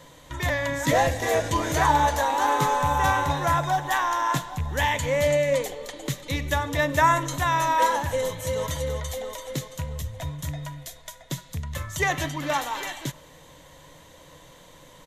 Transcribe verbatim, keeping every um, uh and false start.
Siete puyada, rabada, reggae y también danza. Siete pulgadas.